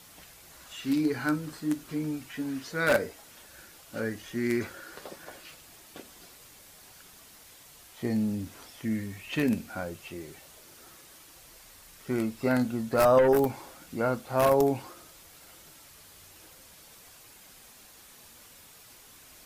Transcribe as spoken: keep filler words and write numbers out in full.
是还是平均赛，还是选举性，还是最近个到亚洲。